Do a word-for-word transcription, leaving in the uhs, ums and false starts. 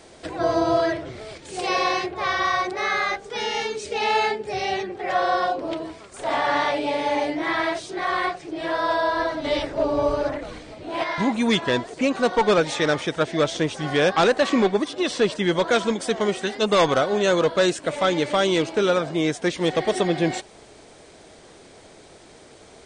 Długi weekend, piękna pogoda dzisiaj nam się trafiła szczęśliwie, ale też i mogło być nieszczęśliwie, bo każdy mógł sobie pomyśleć, no dobra, Unia Europejska, fajnie, fajnie, już tyle lat w niej jesteśmy, to po co będziemy